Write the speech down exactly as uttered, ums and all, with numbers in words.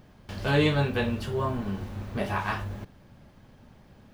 เอ้ยมันเป็นช่วงเมษา